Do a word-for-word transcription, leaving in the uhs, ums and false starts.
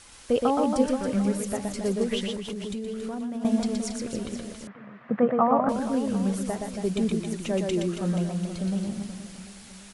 They all differ in respect to the worship due from man to his Creator, but they all agree in respect to the duties which are due from man to man.